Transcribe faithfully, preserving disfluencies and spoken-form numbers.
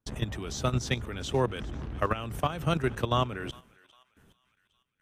into a sun-synchronous orbit around five hundred kilometers